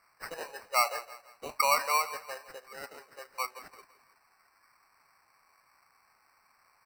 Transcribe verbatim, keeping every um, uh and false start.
In this garden, he called over the fence and made himself out of